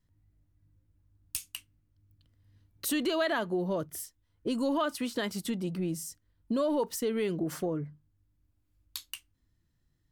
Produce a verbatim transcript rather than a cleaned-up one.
Today weather go hot. E go hot reach ninety-two degrees. No hope say rain go fall.